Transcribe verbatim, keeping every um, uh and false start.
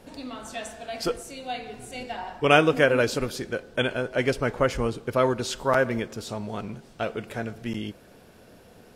Cookie Monster, but I so, can see why you would say that. When I look at it, I sort of see that, and I guess my question was, if I were describing it to someone, it would kind of be